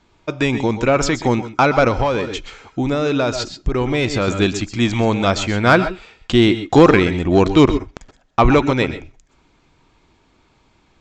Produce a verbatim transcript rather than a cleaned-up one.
de encontrarse con Álvaro Hodeg, una de las promesas del ciclismo nacional que corre en el World Tour. Habló con él.